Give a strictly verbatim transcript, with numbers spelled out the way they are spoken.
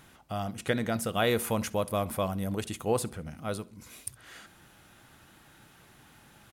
Ähm, ich kenne eine ganze Reihe von Sportwagenfahrern, die haben richtig große Pimmel. Also